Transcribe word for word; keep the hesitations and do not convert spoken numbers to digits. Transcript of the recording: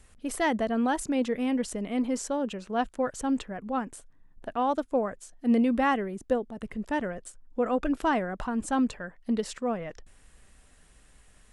He said that unless Major Anderson and his soldiers left Fort Sumter at once, that all the forts and the new batteries built by the Confederates would open fire upon Sumter and destroy it.